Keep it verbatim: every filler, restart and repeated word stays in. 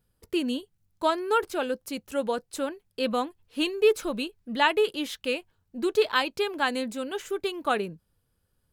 তিনি কন্নড় চলচ্চিত্র বচ্চন এবং হিন্দি ছবি ব্লাডি ইশকে দুটি আইটেম গানের জন্য শুটিং করেন।